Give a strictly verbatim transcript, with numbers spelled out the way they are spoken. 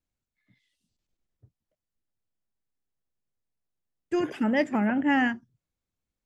就躺在床上看啊。